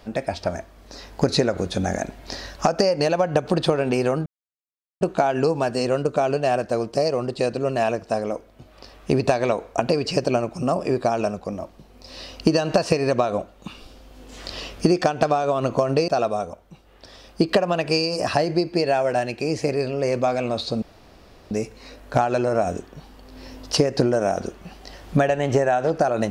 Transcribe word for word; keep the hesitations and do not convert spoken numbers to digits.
అంటే కష్టమే కుర్చీలో కూర్చున్నా కానీ. అయితే నిలబడ్డప్పుడు చూడండి, ఈ రెండు కాళ్ళు మధ్య రెండు కాళ్ళు నేల తగులుతాయి, రెండు చేతులు నేలకు తగలవు. ఇవి తగలవు అంటే ఇవి చేతులు అనుకున్నాం, ఇవి కాళ్ళు అనుకున్నాం. ఇదంతా శరీర భాగం, ఇది కంఠ భాగం అనుకోండి, తల భాగం. ఇక్కడ మనకి హై బీపీ రావడానికి శరీరంలో ఏ భాగంలో వస్తుంది? కాళ్ళలో రాదు, చేతుల్లో రాదు, మెడ నుంచి రాదు, తల నుంచి